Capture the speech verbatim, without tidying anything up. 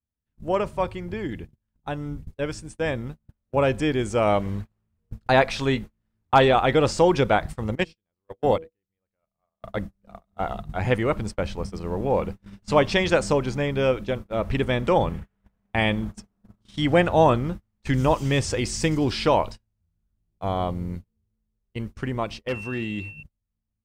What a fucking dude. And ever since then, what I did is, um, I actually, I uh, I got a soldier back from the mission as a reward. A, a, a heavy weapon specialist as a reward. So I changed that soldier's name to Gen uh, Peter Van Dorn. And he went on to not miss a single shot um, in pretty much every